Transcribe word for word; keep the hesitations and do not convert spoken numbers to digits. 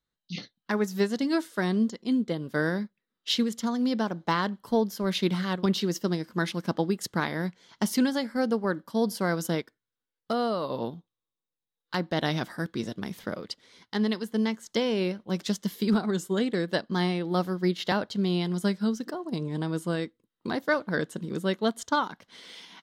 I was visiting a friend in Denver. She was telling me about a bad cold sore she'd had when she was filming a commercial a couple weeks prior. As soon as I heard the word cold sore, I was like, oh, I bet I have herpes in my throat. And then it was the next day, like just a few hours later, that my lover reached out to me and was like, how's it going? And I was like, my throat hurts. And he was like, let's talk.